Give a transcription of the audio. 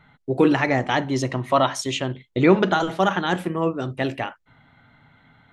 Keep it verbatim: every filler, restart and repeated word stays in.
وكل حاجه هتعدي. اذا كان فرح سيشن، اليوم بتاع الفرح انا عارف ان هو بيبقى مكلكع.